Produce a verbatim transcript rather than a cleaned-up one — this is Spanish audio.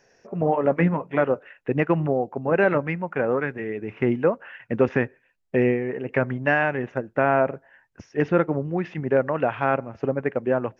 como la misma, claro, tenía como, como eran los mismos creadores de, de Halo, entonces eh, el caminar, el saltar, eso era como muy similar, ¿no? Las armas, solamente cambiaban los